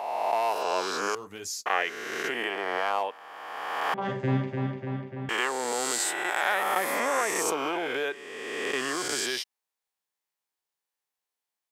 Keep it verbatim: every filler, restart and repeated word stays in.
Oh, I'm nervous. I get out. There were moments I feel like it's a little bit in your position.